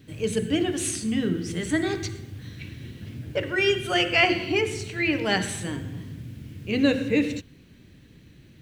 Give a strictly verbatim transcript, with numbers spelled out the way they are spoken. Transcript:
is a bit of a snooze, isn't it? It reads like a history lesson. In the fifties,